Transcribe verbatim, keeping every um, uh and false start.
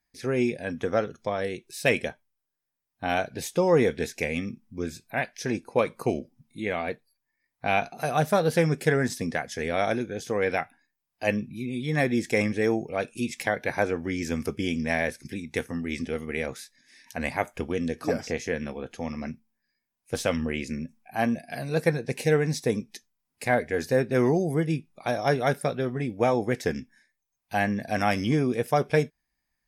three and developed by Sega. Uh, the story of this game was actually quite cool. You know, I, uh, I, I felt the same with Killer Instinct, actually. I, I looked at the story of that. And you, you know, these games, they all, like, each character has a reason for being there. It's a completely different reason to everybody else. And they have to win the competition yes. or the tournament for some reason. And and looking at the Killer Instinct characters, they they were all really, I, I, I felt they were really well written. And and I knew if I played